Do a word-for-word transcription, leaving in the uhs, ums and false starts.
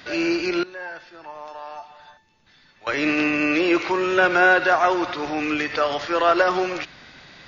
إلا فرارا وإني كلما دعوتهم لتغفر لهم